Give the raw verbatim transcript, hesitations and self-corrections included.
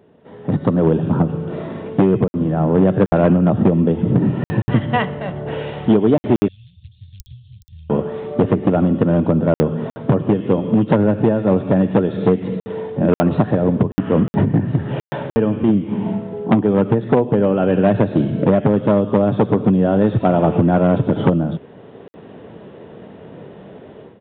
Esto me huele mal. Y digo, pues mira, voy a prepararme una opción B. Y yo voy a escribir. Y efectivamente me lo he encontrado. Por cierto, muchas gracias a los que han hecho el sketch. Lo han exagerado un poquito. Pero en fin, aunque grotesco, pero la verdad es así. He aprovechado todas las oportunidades para vacunar a las personas.